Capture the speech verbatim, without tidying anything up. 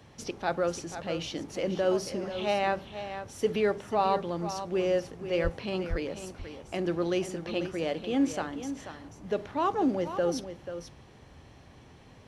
cystic fibrosis patients and those who have severe problems with their pancreas and the release of pancreatic enzymes. The problem with those